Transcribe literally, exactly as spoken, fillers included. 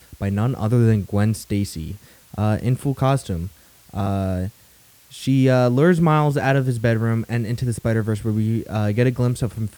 by none other than Gwen Stacy, uh, in full costume. Uh, she uh, lures Miles out of his bedroom and into the Spider-Verse, where we uh, get a glimpse of him